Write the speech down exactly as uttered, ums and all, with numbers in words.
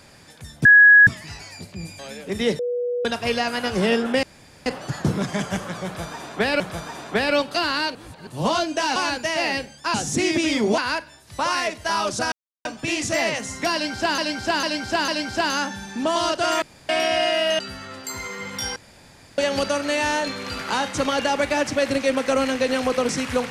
Hindi na kailangan ng helmet. Meron, meron kang Honda Content at C B Watt five thousand pieces. Galing sa, galing sa, galing sa, galing sa motor. Yung motor na yan. At sa mga Dapper Cats, pwede rin kayo magkaroon ng ganyang motorsiklong